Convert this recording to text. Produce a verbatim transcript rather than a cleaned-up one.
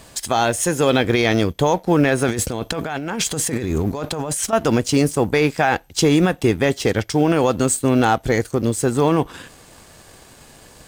Sezona grijanja u toku, nezavisno od toga na što se griju. Gotovo sva domaćinstva u B i H će imati veće račune u odnosu na prethodnu sezonu,